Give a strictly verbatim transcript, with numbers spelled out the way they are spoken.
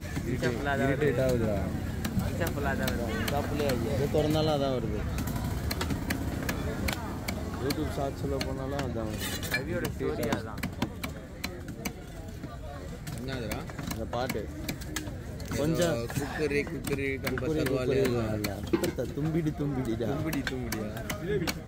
Irritate ஆகுதா? திறந்தாலும் அதான் வருது. யூடியூப் ஷார்ட்ஸில் போனாலும் அதான் ரவியோட ஸ்டோரி. அதான் என்னதுடா இந்த பாட்டு? கொஞ்சம் குக்கரி குக்கரி குக்கரி தும்பிடி தும்பிடிடா தும்பிடி தும்பிடியா